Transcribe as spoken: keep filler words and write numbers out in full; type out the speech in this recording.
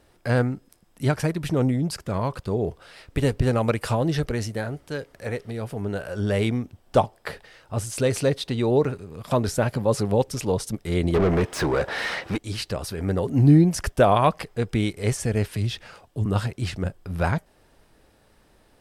Ähm, ich habe gesagt, du bist noch neunzig Tage da. Bei den, bei den amerikanischen Präsidenten redet man ja von einem lame duck. Also das letzte Jahr kann er sagen, was er will, das lässt ihm eh niemand mehr zu. Wie ist das, wenn man noch neunzig Tage bei S R F ist und nachher ist man weg?